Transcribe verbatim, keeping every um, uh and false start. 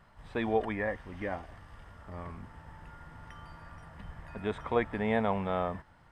see what we actually got. Um, I just clicked it in on uh,